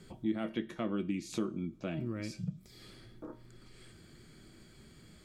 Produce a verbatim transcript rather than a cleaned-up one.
You have to cover these certain things. Right.